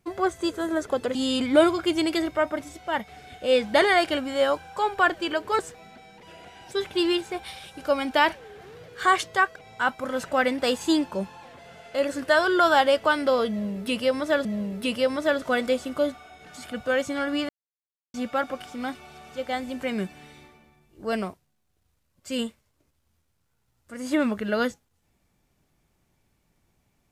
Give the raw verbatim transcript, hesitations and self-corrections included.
un postito de las cuatro. Y lo único que tienen que hacer para participar es darle like al video, compartirlo, con suscribirse y comentar hashtag a por los cuarenta y cinco. El resultado lo daré cuando lleguemos a los lleguemos a los cuarenta y cinco suscriptores. Y no olviden participar porque si no se quedan sin premio. Bueno, sí, participen porque luego es